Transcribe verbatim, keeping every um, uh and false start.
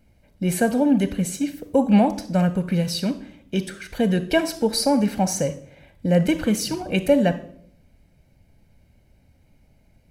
Les syndromes dépressifs augmentent dans la population et touchent près de quinze pour cent des Français. La dépression est-elle la